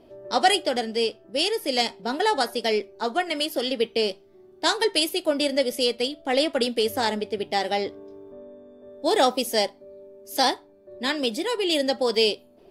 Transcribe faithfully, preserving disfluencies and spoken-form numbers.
அவரை தொடர்ந்து வேறு சில பங்களாவாசிகள் அவ்வண்ணமே சொல்லிவிட்டு தாங்கள் பேசிக் கொண்டிருந்த விஷயத்தை பழையபடியும் பேச ஆரம்பித்து விட்டார்கள். ஓர் ஆபீசர், சார், நான் மெஜிராவில் இருந்த போது